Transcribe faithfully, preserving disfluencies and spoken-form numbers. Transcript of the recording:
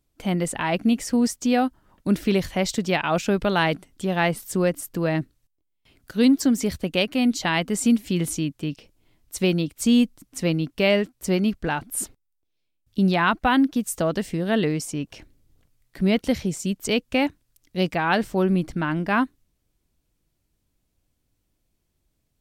Die haben ein eigenes Haustier und vielleicht hast du dir auch schon überlegt, die Reise zuzutun. Gründe, um sich dagegen zu entscheiden, sind vielseitig. Zu wenig Zeit, zu wenig Geld, zu wenig Platz. In Japan gibt es dafür eine Lösung. Gemütliche Sitzecke, Regal voll mit Manga,